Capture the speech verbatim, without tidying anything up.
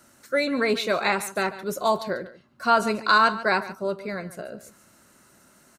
screen ratio aspect was altered, causing odd graphical appearances.